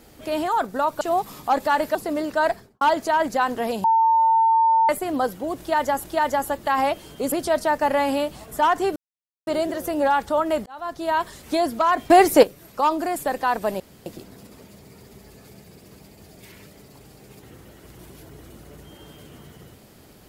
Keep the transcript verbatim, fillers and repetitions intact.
के हैं और ब्लॉक और कार्यकर्ताओं से मिलकर हालचाल जान रहे हैं। कैसे मजबूत किया जा किया जा सकता है, इस भी चर्चा कर रहे हैं। साथ ही वीरेंद्र सिंह राठौड़ ने दावा किया कि इस बार फिर से कांग्रेस सरकार बनेगी।